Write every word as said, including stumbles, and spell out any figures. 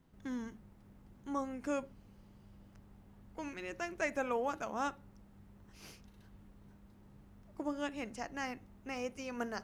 อืมมึงคือกูไม่ได้ตั้งใจจะรู้อะแต่ว่ากูเพิ่งเห็นแชทในในไอจีมันอะ